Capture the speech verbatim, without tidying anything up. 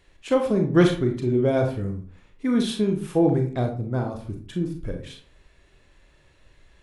Shuffling briskly to the bathroom, he was soon foaming at the mouth with toothpaste.